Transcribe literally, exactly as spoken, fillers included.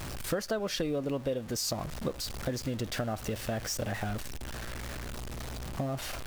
First I will show you a little bit of this song. Whoops, I just need to turn off the effects that I have off.